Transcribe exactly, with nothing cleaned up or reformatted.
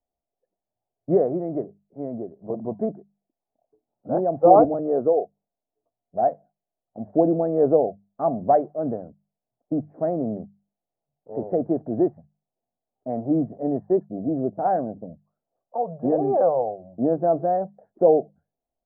Yeah, he didn't get it. He didn't get it. But but peep it. Me, I'm forty-one years old, right? I'm forty-one years old. I'm right under him. He's training me to oh. take his position. And he's in his sixties. He's retiring soon. Oh, damn. You understand, you understand what I'm saying? So